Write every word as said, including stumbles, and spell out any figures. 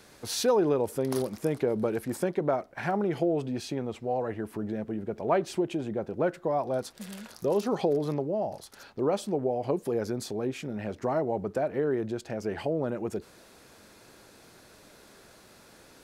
A silly little thing you wouldn't think of, but if you think about how many holes do you see in this wall right here, for example, you've got the light switches, you've got the electrical outlets, mm-hmm. those are holes in the walls. The rest of the wall hopefully has insulation and has drywall, but that area just has a hole in it with a